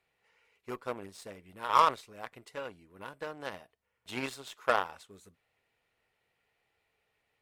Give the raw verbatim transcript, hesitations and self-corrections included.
He'll come in and save you. Now, honestly, I can tell you, when I done that, Jesus Christ was the